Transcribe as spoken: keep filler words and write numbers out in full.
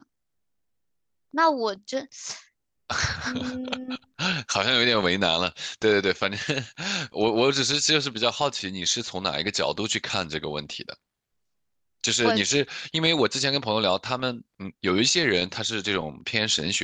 那我这，嗯，好像有点为难了。对对对，反正我我只是就是比较好奇，你是从哪一个角度去看这个问题的？就是你我是因为我之前跟朋友聊，他们嗯有一些人他是这种偏神学